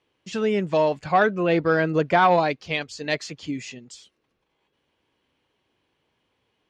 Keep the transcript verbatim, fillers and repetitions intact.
usually involved hard labor and Laogai camps and executions.